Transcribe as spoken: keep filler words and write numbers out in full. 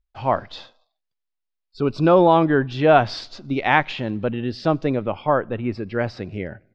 heart. So it's no longer just the action, but it is something of the heart that he is addressing here.